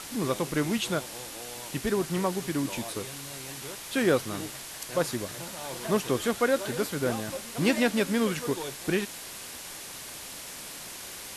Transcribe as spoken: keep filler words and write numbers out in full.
Ну, зато привычно. Теперь вот не могу переучиться. Все ясно. Спасибо. Ну что, все в порядке? До свидания. Нет, нет, нет, минуточку. При...